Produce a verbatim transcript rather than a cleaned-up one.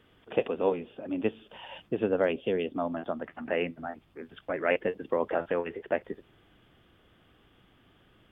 Clip was always, I mean, this this is a very serious moment on the campaign, and I, it was quite right that this broadcast I always expected.